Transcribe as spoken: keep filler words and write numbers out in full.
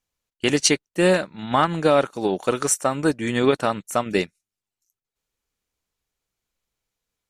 Келечекте манга аркылуу Кыргызстанды дүйнөгө таанытсам дейм.